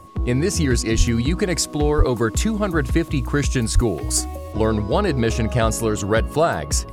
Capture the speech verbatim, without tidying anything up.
In this year's issue, you can explore over two hundred fifty Christian schools, learn one admission counselor's red flags,